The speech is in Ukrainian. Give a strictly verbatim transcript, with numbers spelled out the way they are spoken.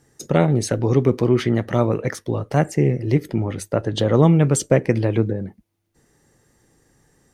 Несправність або грубе порушення правил експлуатації ліфт може стати джерелом небезпеки для людини.